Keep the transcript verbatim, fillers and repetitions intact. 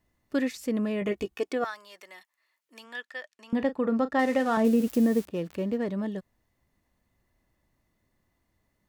പുരുഷ് സിനിമയുടെ ടിക്കറ്റ് വാങ്ങിയതിന് നിങ്ങൾക്ക് നിങ്ങടെ കുടുംബക്കാരുടെ വായിലിരിക്കുന്നത് കേൾക്കേണ്ടി വരുമല്ലോ.